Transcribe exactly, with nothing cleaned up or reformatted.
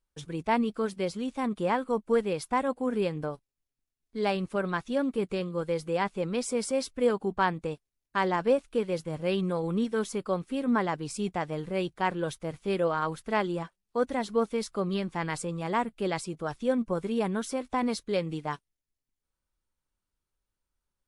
Los británicos deslizan que algo puede estar ocurriendo. La información que tengo desde hace meses es preocupante, a la vez que desde Reino Unido se confirma la visita del rey Carlos tercero a Australia, otras voces comienzan a señalar que la situación podría no ser tan espléndida.